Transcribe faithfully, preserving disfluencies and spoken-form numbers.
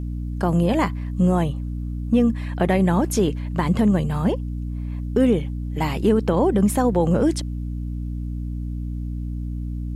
có nghĩa là người. Nhưng ở đây nó chỉ bản thân người nói. 을 là yếu tố đứng sau bộ ngữ.